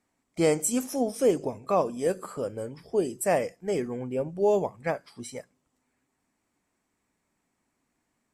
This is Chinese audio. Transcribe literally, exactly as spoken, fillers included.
点击付费广告也可能会在内容联播网站出现。